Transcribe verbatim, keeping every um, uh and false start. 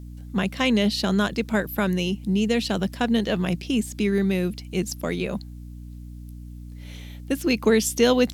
My kindness shall not depart from thee, neither shall the covenant of my peace be removed, is for you. This week we're still with